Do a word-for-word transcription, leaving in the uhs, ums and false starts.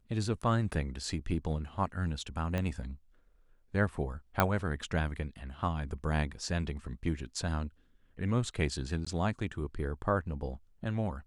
It is a fine thing to see people in hot earnest about anything. Therefore, however extravagant and high the brag ascending from Puget Sound, in most cases it is likely to appear pardonable and more.